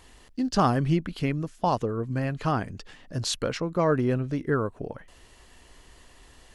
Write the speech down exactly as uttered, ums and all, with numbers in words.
In time, he became the father of mankind and special guardian of the Iroquois.